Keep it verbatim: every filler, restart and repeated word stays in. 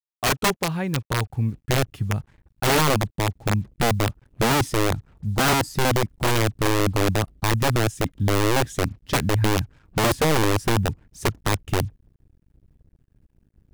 ꯑꯇꯣꯞꯄ ꯍꯥꯏꯅ ꯄꯥꯎꯈꯨꯝ ꯄꯤꯔꯛꯈꯤꯕ ꯑꯌꯥꯝꯕ ꯄꯥꯎꯈꯨꯝ ꯄꯤꯕ ꯃꯤꯑꯣꯏꯁꯤꯡꯅ ꯒꯣꯟꯗ ꯀꯣꯔꯣꯄꯣꯔꯣꯒꯧꯗ ꯑꯥꯗꯤꯋꯥꯁꯤ ꯂꯣꯏꯂꯛꯁꯤꯡ ꯆꯠꯂꯤ ꯍꯥꯏꯅ ꯃꯨꯁꯜ ꯔꯨꯁꯜꯕꯨ ꯁꯛꯇꯥꯛꯈꯤ꯫